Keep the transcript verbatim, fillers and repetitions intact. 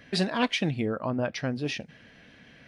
There's an action here on that transition.